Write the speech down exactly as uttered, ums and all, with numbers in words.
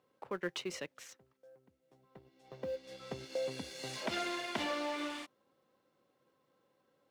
quarter to six.